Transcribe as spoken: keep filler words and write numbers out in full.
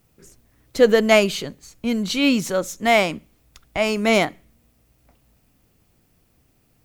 to the nations. In Jesus' name, amen.